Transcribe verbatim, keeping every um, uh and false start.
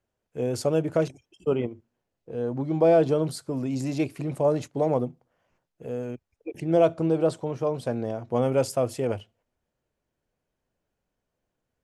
Ee, sana birkaç bir şey sorayım. Ee, bugün bayağı canım sıkıldı. İzleyecek film falan hiç bulamadım. Ee, Filmler hakkında biraz konuşalım seninle ya. Bana biraz tavsiye ver.